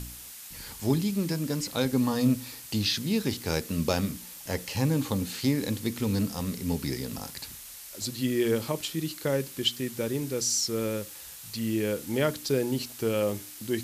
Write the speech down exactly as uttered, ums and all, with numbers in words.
Wo liegen denn ganz allgemein die Schwierigkeiten beim Erkennen von Fehlentwicklungen am Immobilienmarkt? Also die Hauptschwierigkeit besteht darin, dass äh, die Märkte nicht äh, durch